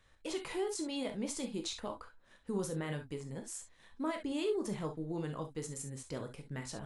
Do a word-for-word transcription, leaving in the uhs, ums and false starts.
It occurred to me that Mister Hitchcock, who was a man of business, might be able to help a woman of business in this delicate matter.